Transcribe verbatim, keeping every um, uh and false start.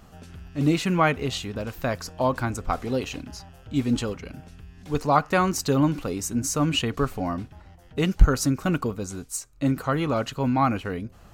a nationwide issue that affects all kinds of populations, even children. With lockdowns still in place in some shape or form, in-person clinical visits and cardiological monitoring